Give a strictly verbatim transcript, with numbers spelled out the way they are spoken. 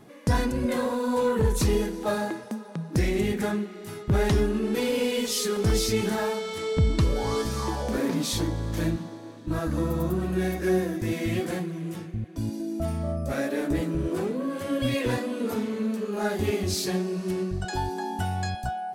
തന്നോട് ചേർപ്പാൻ വേഗം വരുന്നേശു മശിഹ പരിശുദ്ധൻ മഹോന്നത ദേവൻ പരമെങ്ങും വിളങ്ങും മഹേശൻ